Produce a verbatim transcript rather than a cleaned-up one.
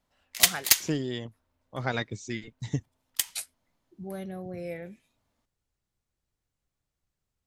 Ojalá. Sí, ojalá que sí. Bueno, Will.